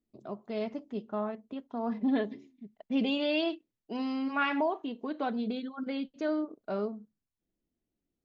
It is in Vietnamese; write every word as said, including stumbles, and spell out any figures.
Ok, thích thì coi tiếp thôi. Thì đi đi. Ừm, mai mốt thì cuối tuần thì đi luôn đi chứ. Ừ.